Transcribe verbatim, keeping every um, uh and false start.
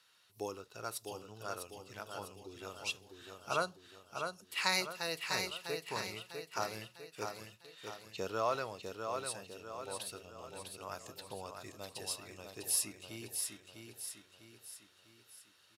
بالاتر از قانون قرار میگیرن قانون‌گذار میشن. الان الان ته ته ته فکر کنید همه فکر کنید که رئال ما که رئال ما که رئال بارسلونا نمیدونم اتلتیکو مادرید منچستر یونایتد سیتی